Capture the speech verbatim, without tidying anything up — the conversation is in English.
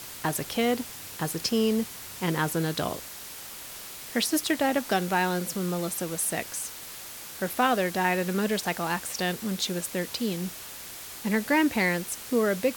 as a kid, as a teen, and as an adult. Her sister died of gun violence when Melissa was six. Her father died in a motorcycle accident when she was thirteen. And her grandparents, who were a big